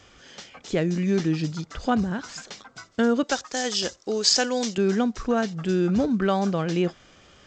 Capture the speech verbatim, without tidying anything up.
qui a eu lieu le jeudi trois mars. Un reportage au salon de l'emploi de Mont-Blanc dans l'Hérault.